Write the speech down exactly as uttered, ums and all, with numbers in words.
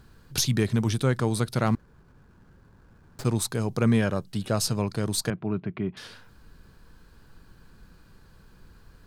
příběh, nebo že to je kauza, která ruského premiéra, týká se velké ruské politiky.